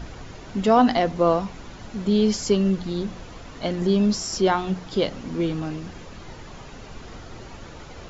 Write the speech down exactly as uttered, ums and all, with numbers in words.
John Eber, Lee Seng-Gee, and Lim Siang Keat Raymond.